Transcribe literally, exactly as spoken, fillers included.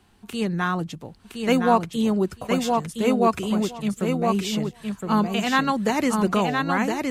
in knowledgeable. They walk in with questions. They walk in with information. Um, and I know that is the goal, right?